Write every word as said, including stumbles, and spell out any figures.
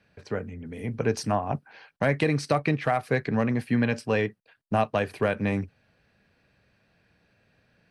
threatening to me, but it's not, right? Getting stuck in traffic and running a few minutes late, not life threatening.